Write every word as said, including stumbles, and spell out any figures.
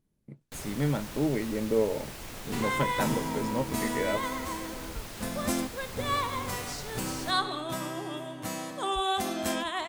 Sí me mantuve yendo y no faltando, pues, ¿no? Porque quedaba.